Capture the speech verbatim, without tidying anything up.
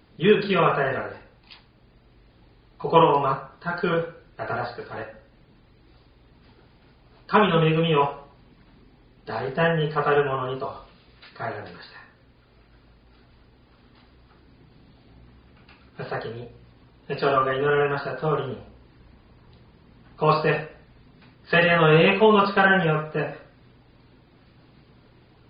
勇気を与えられ、心を全く新しくされ、神の恵みを大胆に語る者にと変えられました。先に長老が祈られました通りに、こうして聖霊の栄光の力によって